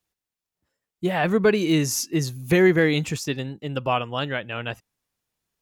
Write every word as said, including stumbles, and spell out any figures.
Yeah, everybody is is very, very interested in, in the bottom line right now. And I think